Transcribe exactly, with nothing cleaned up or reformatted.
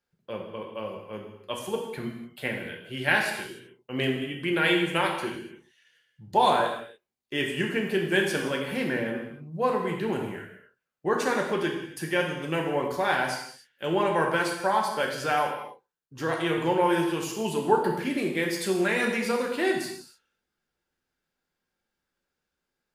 a a a a a flip com candidate. He has to. I mean, you'd be naive not to. But if you can convince him, like, "Hey, man, what are we doing here? We're trying to put the, together the number one class, and one of our best prospects is out, you know, going to all these other schools that we're competing against to land these other kids."